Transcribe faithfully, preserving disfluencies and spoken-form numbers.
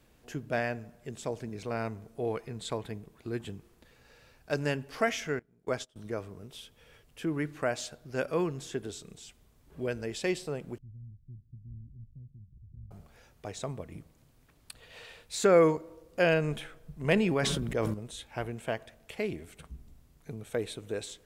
to ban insulting Islam or insulting religion, and then pressure Western governments to repress their own citizens when they say something which is understood to be insulting Islam by somebody. So, and many Western governments have in fact caved in the face of this